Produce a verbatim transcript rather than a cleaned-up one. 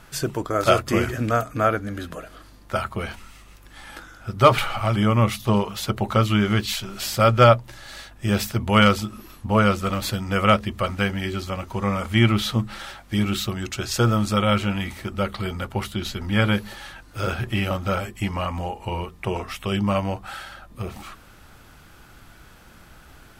se pokazati na narednim izborima. Tako je. Dobro, ali ono što se pokazuje već sada jeste bojaz, bojaz da nam se ne vrati pandemija izazvana koronavirusom, virusom juče sedam zaraženih, dakle ne poštuju se mjere e, i onda imamo o, to što imamo. E,